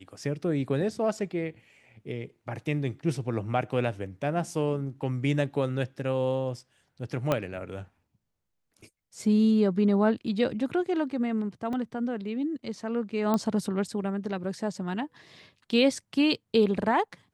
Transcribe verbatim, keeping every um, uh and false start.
¿cierto? Y con eso hace que, eh, partiendo incluso por los marcos de las ventanas, son, combinan con nuestros, nuestros muebles, la verdad. Sí, opino igual. Y yo, yo creo que lo que me m- está molestando del living es algo que vamos a resolver seguramente la próxima semana, que es que el rack